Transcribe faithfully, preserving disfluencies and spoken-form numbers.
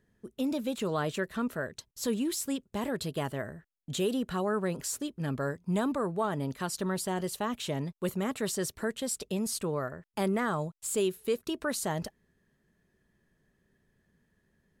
Individualize your comfort so you sleep better together. J D Power ranks Sleep Number number one in customer satisfaction with mattresses purchased in-store. And now, save fifty percent